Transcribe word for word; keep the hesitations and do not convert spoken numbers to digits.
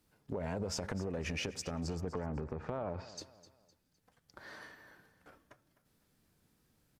where the second relationship stands as the ground of the first.